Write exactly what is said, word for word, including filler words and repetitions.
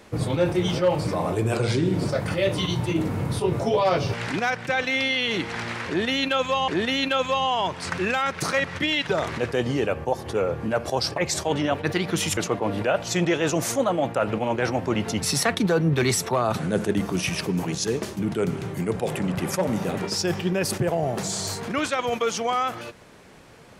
son intelligence, par l'énergie, sa créativité, son courage. Nathalie, l'innovante, l'innovante, l'intrépide. Nathalie, elle apporte une approche extraordinaire. Nathalie Kosciusko, qu'elle soit candidate, c'est une des raisons fondamentales de mon engagement politique. C'est ça qui donne de l'espoir. Nathalie Kosciusko-Morizet nous donne une opportunité formidable. C'est une espérance. Nous avons besoin